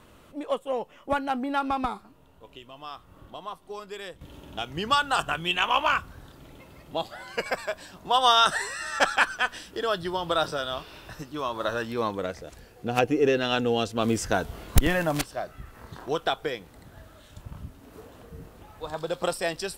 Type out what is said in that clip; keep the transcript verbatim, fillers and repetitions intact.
Mi also wana mina mama. Okay, mama. Mama fkondere. Na mimana na mina mama. Mama. Mama. Ini wat jiwa berasa no. Jiwa berasa, jiwa berasa. Na hati ere na ngano was mamiskat. Ere na miskat. Wat tapeng. We hebben de presentjes